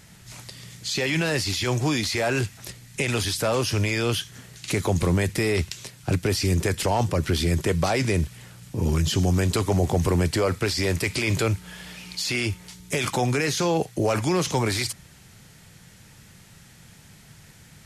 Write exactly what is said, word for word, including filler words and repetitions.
Si hay una decisión judicial en los Estados Unidos que compromete al presidente Trump, al presidente Biden, o en su momento como comprometió al presidente Clinton, si el Congreso o algunos congresistas